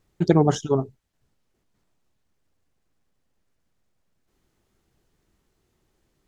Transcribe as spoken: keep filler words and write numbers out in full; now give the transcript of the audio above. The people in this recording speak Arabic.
انتر وبرشلونه.